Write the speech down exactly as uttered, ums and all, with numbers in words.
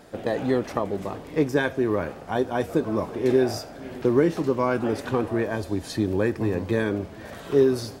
that you're troubled by. Exactly right. I, I think, look, it is the racial divide in this country, as we've seen lately again, is